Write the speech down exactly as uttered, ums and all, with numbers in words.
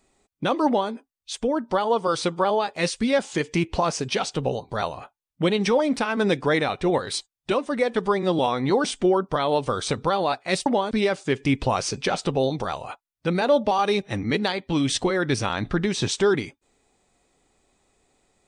Number one. Sportbrella Versabrella S P F fifty plus Adjustable Umbrella. When enjoying time in the great outdoors, don't forget to bring along your Sportbrella Versabrella S P F fifty plus Adjustable Umbrella. The metal body and midnight blue square design produce a sturdy,